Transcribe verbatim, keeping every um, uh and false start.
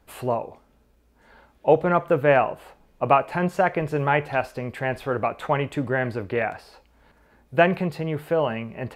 flow. Open up the valve. About ten seconds in my testing transferred about twenty-two grams of gas. Then continue filling and